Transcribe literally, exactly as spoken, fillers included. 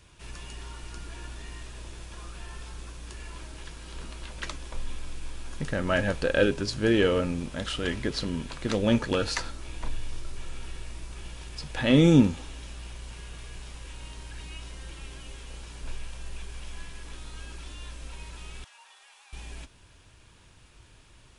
I think I might have to edit this video and actually get some get a link list. It's a pain.